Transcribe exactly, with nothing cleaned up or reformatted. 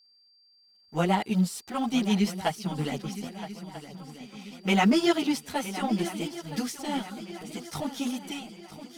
Voilà une splendide illustration de la douceur. Mais la meilleure illustration de cette douceur, de cette tranquillité,